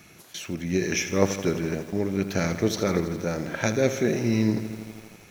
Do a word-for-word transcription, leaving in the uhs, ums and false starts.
سوریه اشراف داره، مورد تعرض قرار بدن. هدف این